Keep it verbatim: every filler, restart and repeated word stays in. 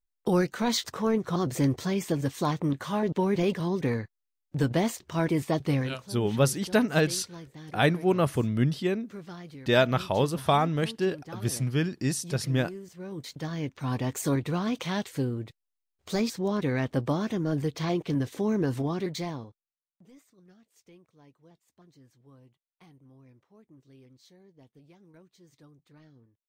Or crushed corn cobs in place of the flattened cardboard egg holder. The best part is that they're ja. So, was ich dann als Einwohner von München, der nach Hause fahren möchte, wissen will, ist, dass mir Place water at the bottom of the tank in the form of water gel. This will not stink like wet sponges would, and more importantly ensure that the young roaches don't drown.